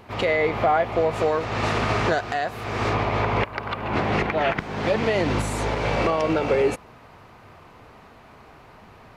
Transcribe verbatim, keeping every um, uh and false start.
K five four four F. The Goodman's mall number is